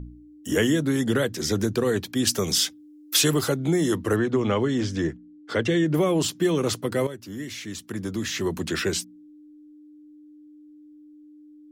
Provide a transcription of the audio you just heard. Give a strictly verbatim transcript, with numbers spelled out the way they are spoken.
Я еду играть за Детройт Пистонс. Все выходные проведу на выезде, хотя едва успел распаковать вещи из предыдущего путешествия.